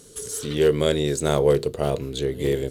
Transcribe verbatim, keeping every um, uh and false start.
Your money is not worth the problems you're giving.